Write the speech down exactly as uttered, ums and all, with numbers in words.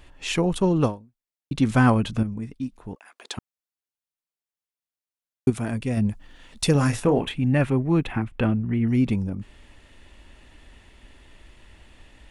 Short or long, he devoured them with equal appetite. Over again, till I thought he never would have done rereading them.